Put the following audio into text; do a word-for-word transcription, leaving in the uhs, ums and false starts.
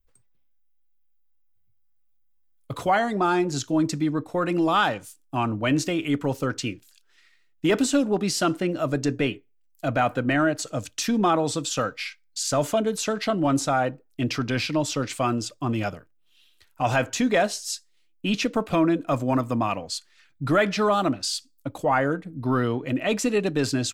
Acquiring Minds is going to be recording live on Wednesday, April thirteenth. The episode will be something of a debate about the merits of two models of search, self-funded search on one side and traditional search funds on the other. I'll have two guests, each a proponent of one of the models. Greg Geronimus acquired, grew, and exited a business